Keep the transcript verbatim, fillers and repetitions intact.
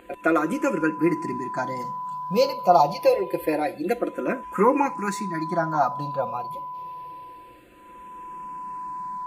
தல அஜித் அவர்கள் வீடு திரும்பியிருக்காரு. மேலும் தல அஜித் அவர்களுக்கு ஃபேரா இந்த படத்துல குரோமா குரோஷி நடிக்கிறாங்க அப்படின்ற மாதிரியும்